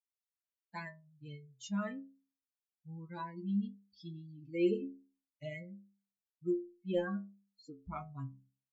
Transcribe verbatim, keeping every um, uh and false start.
Tandianchai, Murali Pillai, and Rupiah Suparman.